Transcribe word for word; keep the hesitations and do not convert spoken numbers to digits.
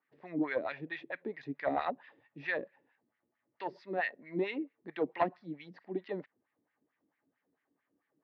funguje a že když Epic říká, že to jsme my, kdo platí víc kvůli těm